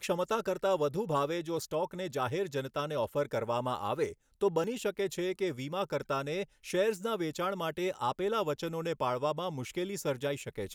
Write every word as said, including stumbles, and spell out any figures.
ક્ષમતા કરતાં વધુ ભાવે જો સ્ટોકને જાહેર જનતાને ઓફર કરવામાં આવે તો બની શકે છે કે વીમાકર્તાને શેર્સના વેચાણ માટે આપેલા વચનોને પાળવામાં મુશ્કેલી સર્જાઈ શકે છે.